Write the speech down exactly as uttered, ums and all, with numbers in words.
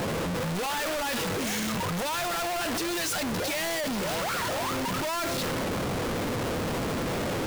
Why would I... Why would I want to do this again? Fuck!